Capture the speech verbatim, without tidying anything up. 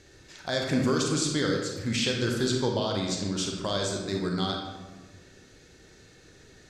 I have conversed with spirits who shed their physical bodies and were surprised that they were not